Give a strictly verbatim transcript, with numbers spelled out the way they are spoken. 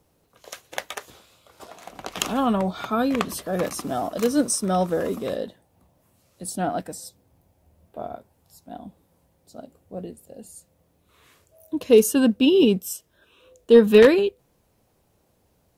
I don't know how you would describe that smell. It doesn't smell very good. It's not like a spot smell. It's like, what is this? Okay, so the beads, they're very